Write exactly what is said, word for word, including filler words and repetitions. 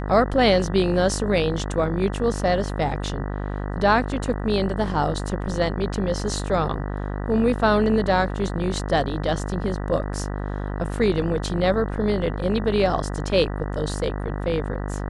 Our plans being thus arranged to our mutual satisfaction, the doctor took me into the house to present me to Missus Strong, whom we found in the doctor's new study dusting his books, a freedom which he never permitted anybody else to take with those sacred favorites.